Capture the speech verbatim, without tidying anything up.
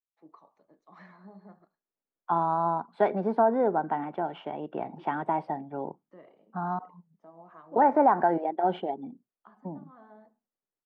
出口的那种。哦，所以你是说日文本来就有学一点，想要再深入？对，哦，中文、韩文，我也是两个语言都学呢。啊，真的吗？